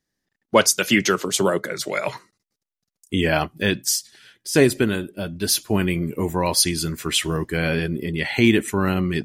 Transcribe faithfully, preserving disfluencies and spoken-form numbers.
what's the future for Soroka as well. Yeah, it's to say it's been a, a disappointing overall season for Soroka, and, and you hate it for him. It